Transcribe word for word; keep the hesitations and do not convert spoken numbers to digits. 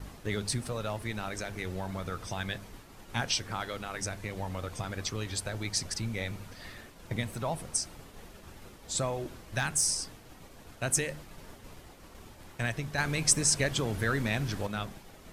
They go to Philadelphia, not exactly a warm weather climate. At Chicago, not exactly a warm weather climate. It's really just that week sixteen game against the Dolphins. So that's that's it. And I think that makes this schedule very manageable. Now,